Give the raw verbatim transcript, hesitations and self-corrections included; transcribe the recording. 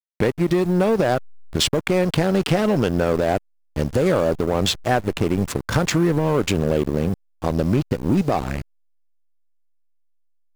Bet you didn't know that. The Spokane County cattlemen know that, and they are the ones advocating for country of origin labeling on the meat that we buy.